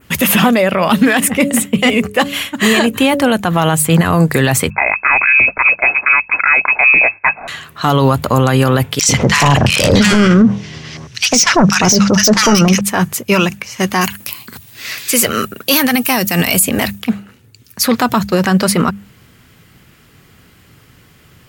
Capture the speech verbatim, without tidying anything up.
Otetaan eroa myöskin siitä. Niin, eli tietyllä tavalla siinä on kyllä sitä. Haluat olla jollekin se tärkein. Mm. Eikö se ole parisuhteessa kumminkin, että sä oot jollekin se tärkein? Siis ihan tämmöinen käytännön esimerkki. Sulla tapahtuu jotain tosi makea.